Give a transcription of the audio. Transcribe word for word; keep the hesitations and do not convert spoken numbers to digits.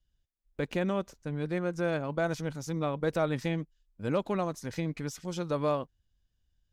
בכנות, אתם יודעים את זה, הרבה אנשים נכנסים להרבה תהליכים, ולא כולם מצליחים, כי בסופו של דבר,